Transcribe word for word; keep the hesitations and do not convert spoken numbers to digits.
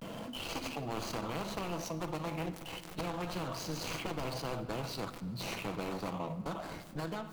umursamıyor. Sonrasında bana gelip ya hocam siz şu kadar saat ders yaptınız şu kadar zamanda, neden